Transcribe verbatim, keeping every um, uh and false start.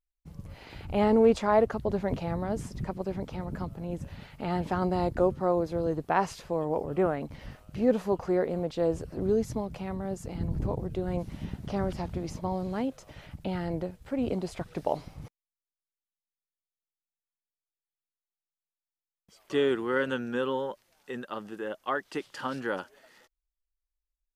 And we tried a couple different cameras, a couple different camera companies, and found that GoPro was really the best for what we're doing. Beautiful, clear images, really small cameras, and with what we're doing, cameras have to be small and light and pretty indestructible. Dude, we're in the middle in, of the Arctic tundra.